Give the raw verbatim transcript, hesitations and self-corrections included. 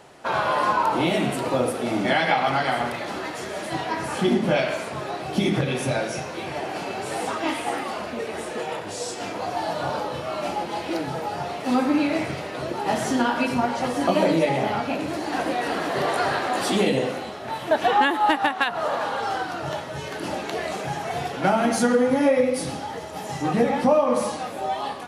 And it's a close game. Here, I got one, I got one. Cupid. Cupid, he says. Come over here. That's to not be partial to the okay, other yeah, yeah. Okay. She hit it. Nine serving eight. We're getting close.